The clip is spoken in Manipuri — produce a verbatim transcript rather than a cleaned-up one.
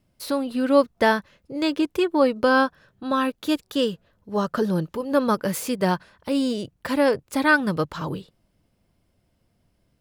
ꯑꯃꯁꯨꯡ ꯌꯨꯔꯣꯞꯇ ꯅꯦꯒꯦꯇꯤꯕ ꯑꯣꯏꯕ ꯃꯥꯔꯀꯦꯠꯀꯤ ꯋꯥꯈꯜꯂꯣꯟ ꯄꯨꯝꯅꯃꯛ ꯑꯁꯤꯗ ꯑꯩ ꯈꯔ ꯆꯔꯥꯡꯅꯕ ꯐꯥꯎꯏ꯫